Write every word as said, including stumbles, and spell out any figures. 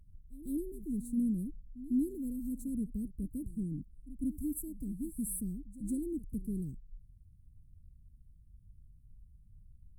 आणि मग विष्णूने नीलवराहाच्या रूपात प्रकट होऊन पृथ्वीचा काही हिस्सा जलमुक्त केला.